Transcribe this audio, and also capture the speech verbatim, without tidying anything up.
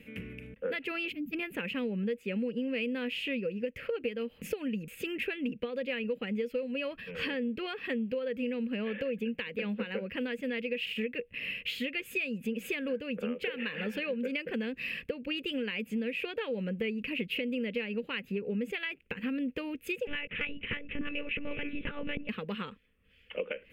那钟医生，今天早上我们的节目因为呢是有一个特别的送礼新春礼包的这样一个环节，所以我们有很多很多的听众朋友都已经打电话来，我看到现在这个十个十个线已经线路都已经占满了，所以我们今天可能都不一定来及能说到我们的一开始圈定的这样一个话题，我们先来把他们都接进来看一看，看他们有什么问题想要问你好不好？ OK。